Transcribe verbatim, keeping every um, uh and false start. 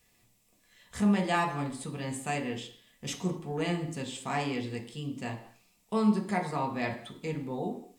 Ramalhavam-lhe sobrancelhas as corpulentas faias da quinta onde Carlos Alberto herdou,